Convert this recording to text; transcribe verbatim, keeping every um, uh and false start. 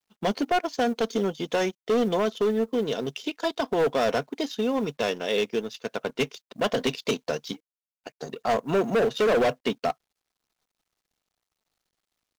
松原さんたちの時代っていうのは、そういうふうにあの切り替えた方が楽ですよみたいな営業の仕方ができ、まだできていた時あったり、あ、もう、もうそれは終わっていた。